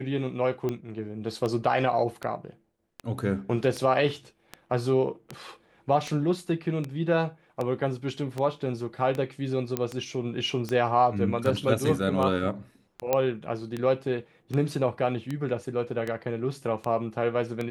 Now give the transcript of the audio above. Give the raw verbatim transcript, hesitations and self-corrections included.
akquirieren und neue Kunden gewinnen. Das war so deine Aufgabe. Okay. Und das war echt, also war schon lustig hin und wieder, aber du kannst es bestimmt vorstellen, so Kaltakquise und sowas ist schon, ist schon sehr hart. Wenn man Kann das mal stressig sein, durchgemacht oder? Ja. voll, also die Leute, ich nehme es ihnen auch gar nicht übel, dass die Leute da gar keine Lust drauf haben. Teilweise, wenn